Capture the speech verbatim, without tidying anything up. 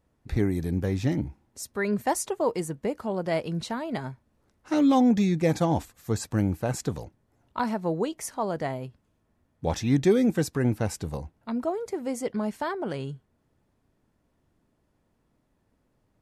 period in Beijing. Spring Festival is a big holiday in China. How long do you get off for Spring Festival? I have a week's holiday. What are you doing for Spring Festival? I'm going to visit my family.